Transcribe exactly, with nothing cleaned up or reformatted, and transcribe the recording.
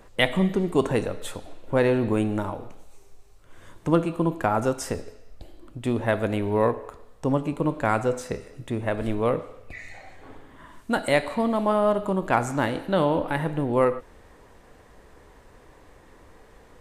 এখন তুমি কোথায় যাচ্ছ? হোয়ার আর ইউ গোয়িং নাও? তোমার কি কোনো কাজ আছে? Do you have any work? তোমার কি কোনো কাজ আছে? Do you have any work? না, এখন আমার কোনো কাজ নাই। No, I have no work.